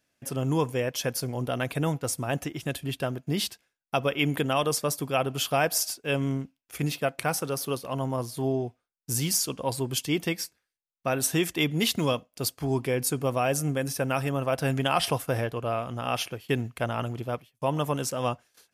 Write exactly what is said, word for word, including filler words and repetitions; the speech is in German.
sondern nur Wertschätzung und Anerkennung. Das meinte ich natürlich damit nicht. Aber eben genau das, was du gerade beschreibst, ähm, finde ich gerade klasse, dass du das auch nochmal so siehst und auch so bestätigst, weil es hilft eben nicht nur, das pure Geld zu überweisen, wenn sich danach jemand weiterhin wie ein Arschloch verhält oder eine Arschlöchin, keine Ahnung, wie die weibliche Form davon ist, aber